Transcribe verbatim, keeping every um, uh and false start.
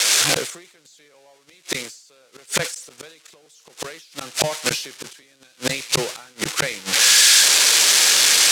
uh, frequency of our meetings uh, reflects the very close cooperation and partnership between NATO and Ukraine.